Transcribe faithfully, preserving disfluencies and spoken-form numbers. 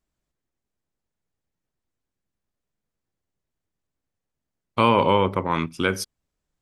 اه اه طبعا ثلاث.